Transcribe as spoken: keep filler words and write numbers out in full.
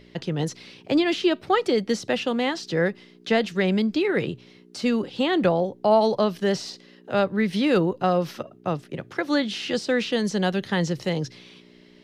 documents. And, you know, she appointed the special master, Judge Raymond Dearie, to handle all of this uh, review of, of, you know, privilege assertions and other kinds of things.